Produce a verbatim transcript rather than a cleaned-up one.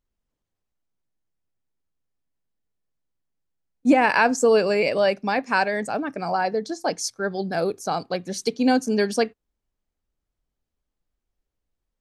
Yeah, absolutely. Like my patterns, I'm not gonna lie, they're just like scribbled notes on like they're sticky notes and they're just like